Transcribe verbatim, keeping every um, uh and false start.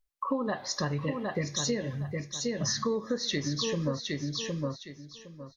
Call-up study, Call-up study, Deb Zero, Deb Zero, a school for students from students from students from